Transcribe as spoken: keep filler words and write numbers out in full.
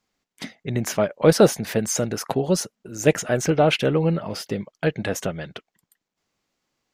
In den zwei äußersten Fenstern des Chores sechs Einzeldarstellungen aus dem Alten Testament.